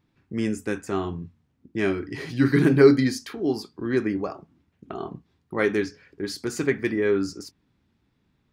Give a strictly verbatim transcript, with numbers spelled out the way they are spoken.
means that um, you know, you're going to know these tools really well, um, right? There's there's specific videos